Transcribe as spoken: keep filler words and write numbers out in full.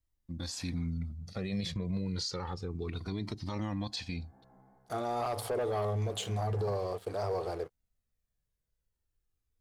بس م- فريق مش مضمون الصراحة زي ما بقول لك. طب انت تتفرج على الماتش فين؟ انا هتفرج على الماتش النهارده في القهوه غالبا.